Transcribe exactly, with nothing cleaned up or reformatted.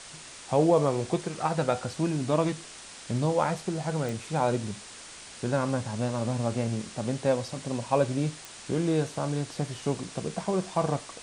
هو بقى من كتر القعده بقى كسول لدرجه ان هو عايز كل حاجه ما يمشيش على رجله. يقول لي انا عم انا تعبان، انا ظهري واجعني. طب انت وصلت للمرحله دي ليه؟ يقول لي اصل اعمل ايه، انت شايف الشغل. طب انت حاول تتحرك،